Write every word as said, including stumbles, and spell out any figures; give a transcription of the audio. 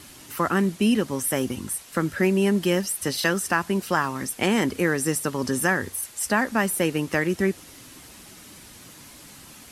For unbeatable savings, from premium gifts to show-stopping flowers and irresistible desserts, start by saving thirty-three